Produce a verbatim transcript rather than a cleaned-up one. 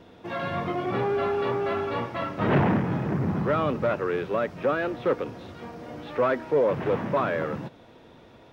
Ground batteries, like giant serpents, strike forth with fire and